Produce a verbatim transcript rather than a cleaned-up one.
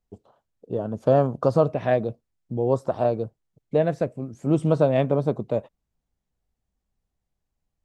يعني فاهم، كسرت حاجه، بوظت حاجه، تلاقي نفسك فل- فلوس مثلا. يعني انت مثلا كنت